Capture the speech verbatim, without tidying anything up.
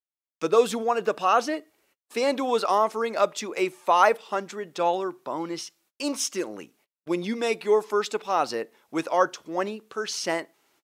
For those who want to deposit, FanDuel is offering up to a five hundred dollars bonus instantly when you make your first deposit with our twenty percent